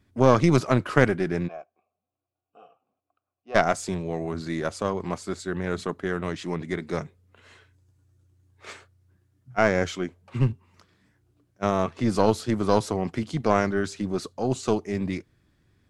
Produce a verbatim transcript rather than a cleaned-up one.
Well, he was uncredited in that. Yeah, I seen World War Z. I saw it with my sister. It made her so paranoid she wanted to get a gun. Hi, Ashley. uh, he's also he was also on Peaky Blinders. He was also in the